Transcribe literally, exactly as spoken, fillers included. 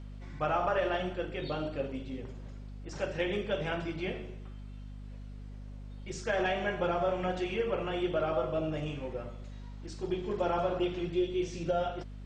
बराबर अलाइन करके बंद कर दीजिए। इसका थ्रेडिंग का ध्यान दीजिए, इसका अलाइनमेंट बराबर होना चाहिए वरना ये बराबर बंद नहीं होगा। इसको बिल्कुल बराबर देख लीजिए कि सीधा